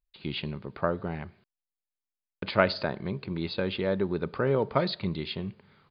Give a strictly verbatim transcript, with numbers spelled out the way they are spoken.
execution of a program. A trace statement can be associated with a pre or post condition